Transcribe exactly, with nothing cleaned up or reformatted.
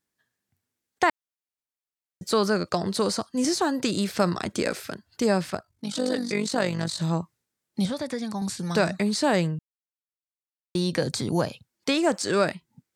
带做这个工作的时候，你是算第一份吗？第二份？第二份。你说就是云摄影的时候。你说在这间公司吗？对，云摄影第一个职位，第一个职位。